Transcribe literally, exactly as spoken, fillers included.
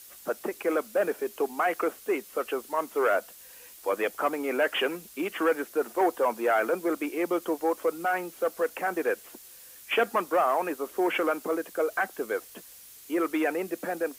particular benefit to microstates such as Montserrat. For the upcoming election, each registered voter on the island will be able to vote for nine separate candidates. Shetman Brown is a social and political activist. He'll be an independent